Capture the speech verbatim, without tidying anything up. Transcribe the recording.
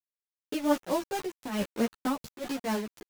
It was also the site where crops were developed